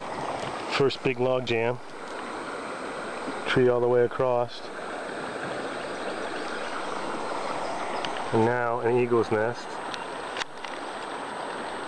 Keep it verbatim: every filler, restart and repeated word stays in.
First big log jam. Tree all the way across. And now an eagle's nest.